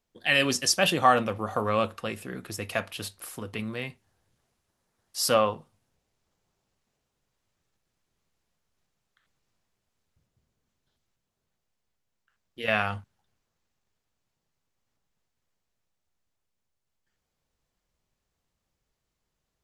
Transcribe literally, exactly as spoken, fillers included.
And it was especially hard on the heroic playthrough because they kept just flipping me. So, yeah.